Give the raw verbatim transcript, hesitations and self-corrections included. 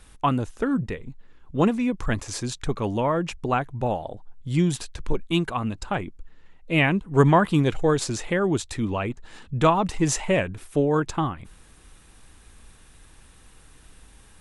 On the third day, one of the apprentices took a large black ball, used to put ink on the type, and, remarking that Horace's hair was too light, daubed his head four times.